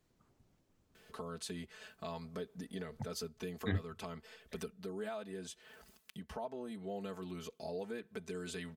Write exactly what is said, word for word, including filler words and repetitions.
currency. Um, but, you know, that's a thing for another time. But the, the reality is you probably won't ever lose all of it, but there is a